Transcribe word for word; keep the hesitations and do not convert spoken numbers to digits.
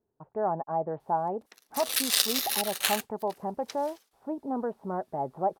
Doctor on either side helps you sleep at a comfortable temperature. Sleep Number smart beds let